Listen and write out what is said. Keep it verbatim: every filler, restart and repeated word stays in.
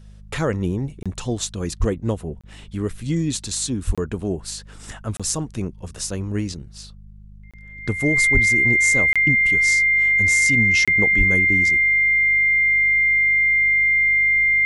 Karenin, in Tolstoy's great novel, he refused to sue for a divorce, and for something of the same reasons. Divorce was in itself impious, and sin should not be made easy.